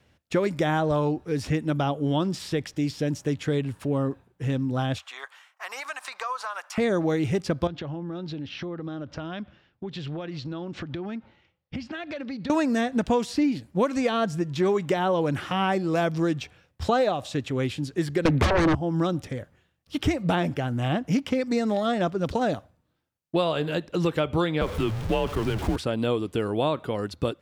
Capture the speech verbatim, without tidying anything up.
Joey Gallo is hitting about one sixty since they traded for him last year. And even if he goes on a tear where he hits a bunch of home runs in a short amount of time, which is what he's known for doing, he's not going to be doing that in the postseason. What are the odds that Joey Gallo in high-leverage playoff situations is going to go on a home run tear? You can't bank on that. He can't be in the lineup in the playoff. Well, and I, look, I bring up the wild card. Of course, I know that there are wild cards, but